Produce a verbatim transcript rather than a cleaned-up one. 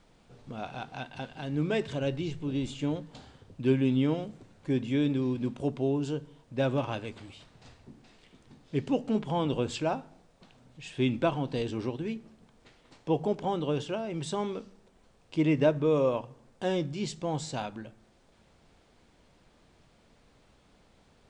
à, à, à nous mettre à la disposition de l'union que Dieu nous, nous propose d'avoir avec lui. Mais pour comprendre cela, je fais une parenthèse aujourd'hui, pour comprendre cela, il me semble qu'il est d'abord indispensable